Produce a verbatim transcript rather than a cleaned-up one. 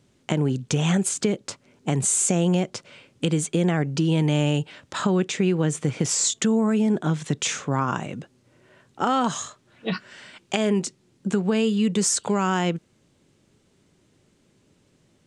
and we danced it and sang it. It is in our D N A. Poetry was the historian of the tribe. Oh, yeah. And the way you described